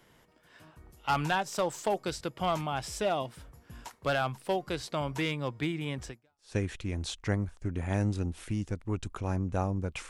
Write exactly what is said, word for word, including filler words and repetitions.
I'm not so focused upon myself, but I'm focused on being obedient to God. Safety and strength to the hands and feet that were to climb down that